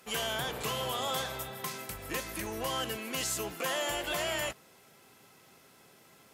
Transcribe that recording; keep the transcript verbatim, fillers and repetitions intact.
Yeah, go on, if you wanted me so badly.